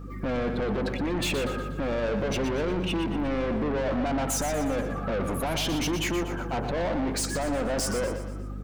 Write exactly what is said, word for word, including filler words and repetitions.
To dotknięcie Bożej ręki było namacalne w waszym życiu, a to niech skłania was do